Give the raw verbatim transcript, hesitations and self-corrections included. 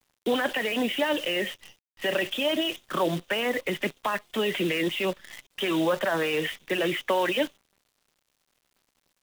una tarea inicial es, se requiere romper este pacto de silencio que hubo a través de la historia